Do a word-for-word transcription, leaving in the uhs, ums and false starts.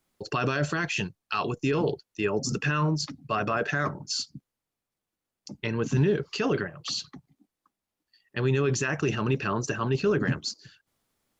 Multiply by a fraction, out with the old. The old's the pounds, bye-bye pounds. And with the new, kilograms. And we know exactly how many pounds to how many kilograms.